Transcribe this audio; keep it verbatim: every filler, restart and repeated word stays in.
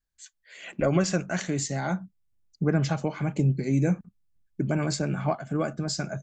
لو مثلا اخر ساعه، يبقى انا مش عارف اروح اماكن بعيده، يبقى انا مثلا هوقف الوقت مثلا